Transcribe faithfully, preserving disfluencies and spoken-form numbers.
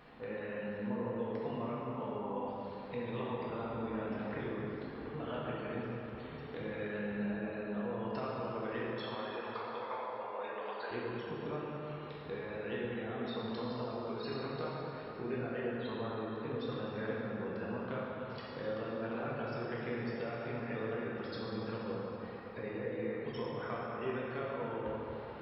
mar walba ku maran oo in la howlgala mooyaan kaligood dhaqaaqi karin oo taas la rabo ciidanka Soomaaliyeed inuu ka baxo oo ay noqoto ciidan isku filan ciidanka AMISOM toban sano u buuxsami rabta wadina ciidanka Soomaaliyeed inuu san qaan gaarin baad moodaa marka qaan gaar la'aantaasi waxay keenaysaa in xirfadaha iyo farsamooyin tiro badan ay ay ku soo baxaan ciidanka oo